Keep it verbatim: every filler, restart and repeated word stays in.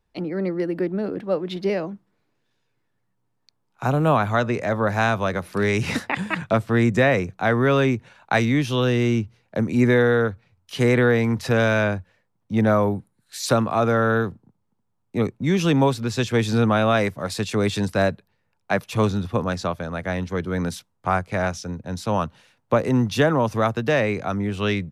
and you're in a really good mood, what would you do? I don't know. I hardly ever have like a free, a free day. I really, I usually am either catering to, you know, some other, you know, usually most of the situations in my life are situations that I've chosen to put myself in. Like I enjoy doing this podcast and, and so on. But in general, throughout the day, I'm usually